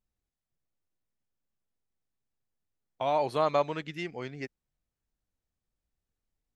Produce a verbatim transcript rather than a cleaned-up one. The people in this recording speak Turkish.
Aa, o zaman ben bunu gideyim oyunu